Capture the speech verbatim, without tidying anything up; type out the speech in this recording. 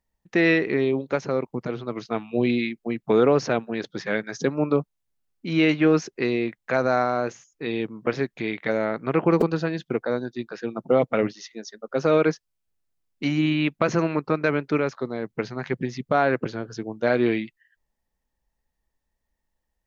Eh, un cazador como tal es una persona muy, muy poderosa, muy especial en este mundo. Y ellos, eh, cada, eh, me parece que cada, no recuerdo cuántos años, pero cada año tienen que hacer una prueba para ver si siguen siendo cazadores. Y pasan un montón de aventuras con el personaje principal, el personaje secundario y